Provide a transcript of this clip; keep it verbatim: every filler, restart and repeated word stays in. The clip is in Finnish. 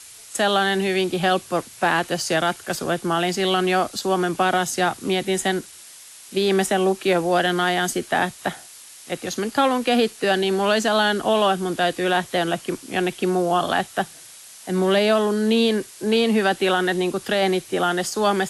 sellainen hyvinkin helppo päätös ja ratkaisu, että mä olin silloin jo Suomen paras ja mietin sen viimeisen lukiovuoden ajan sitä, että, että jos mä nyt haluan kehittyä, niin mulla oli sellainen olo, että mun täytyy lähteä jonnekin, jonnekin muualle, että, että mulla ei ollut niin, niin hyvä tilanne, niin kuin treenitilanne Suomessa.